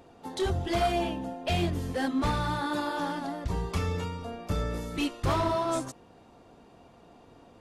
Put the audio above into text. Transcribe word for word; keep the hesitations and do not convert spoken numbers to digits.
to play in the mud. Peacocks